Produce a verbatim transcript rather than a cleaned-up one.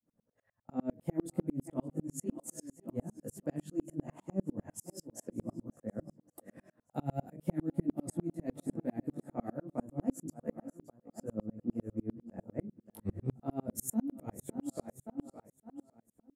Uh, cameras can be installed in the seats, yes, especially in the headrests, if you want to look there. Uh, a camera can also be attached to the back of the car by the license plate, so they can get a view that way. Uh, sun visors.